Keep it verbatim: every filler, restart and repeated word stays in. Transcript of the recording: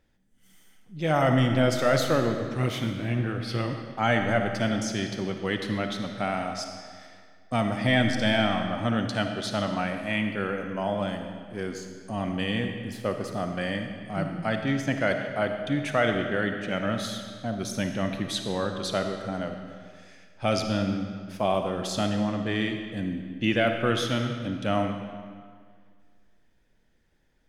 Yeah, I mean, Nestor, I struggle with depression and anger, so I have a tendency to live way too much in the past. Um, hands down, one hundred ten percent of my anger and mulling is on me, is focused on me. I, I do think I, I do try to be very generous. I have this thing, don't keep score, decide what kind of husband, father, son you want to be, and be that person, and don't